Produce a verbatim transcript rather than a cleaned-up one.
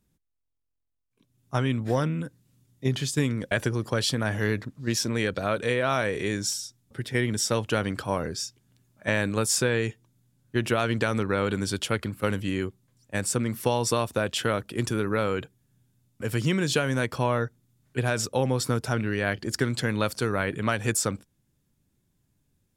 I mean, one interesting ethical question I heard recently about A I is pertaining to self-driving cars. And let's say you're driving down the road and there's a truck in front of you and something falls off that truck into the road. If a human is driving that car, it has almost no time to react. It's going to turn left or right. It might hit something.